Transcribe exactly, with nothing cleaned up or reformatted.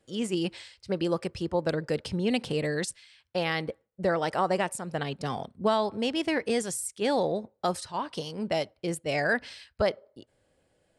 easy to maybe look at people that are good communicators and they're like, oh, they got something I don't. Well, maybe there is a skill of talking that is there, but